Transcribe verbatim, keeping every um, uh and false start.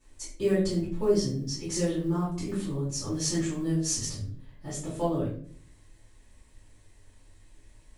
Irritant poisons exert a marked influence on the central nervous system, as the following.